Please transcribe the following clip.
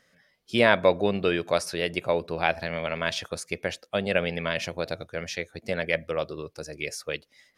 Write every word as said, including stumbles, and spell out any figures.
hiába gondoljuk azt, hogy egyik autó hátrányban van a másikhoz képest, annyira minimálisak voltak a különbségek, hogy tényleg ebből adódott az egész, hogy